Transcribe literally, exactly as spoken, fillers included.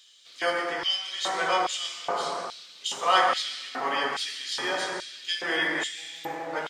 και ότι τιμά τρεις μεγάλους άνθρωπους που σφράγισαν την πορεία της Εκκλησίας και του ελληνισμού με